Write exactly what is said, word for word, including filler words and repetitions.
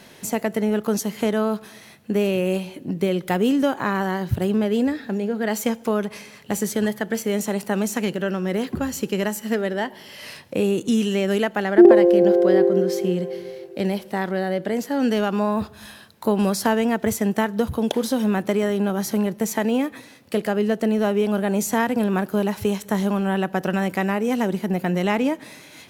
que ha tenido el consejero de, del Cabildo, a Efraín Medina. Amigos, gracias por la sesión de esta presidencia en esta mesa, que creo no merezco, así que gracias de verdad. Eh, y le doy la palabra para que nos pueda conducir en esta rueda de prensa, donde vamos, como saben, a presentar dos concursos en materia de innovación y artesanía que el Cabildo ha tenido a bien organizar en el marco de las fiestas en honor a la patrona de Canarias, la Virgen de Candelaria.